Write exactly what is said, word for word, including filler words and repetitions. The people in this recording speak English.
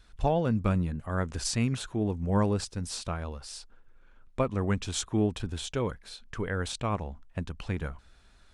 Paul and Bunyan are of the same school of moralists and stylists. Butler went to school to the Stoics, to Aristotle, and to Plato.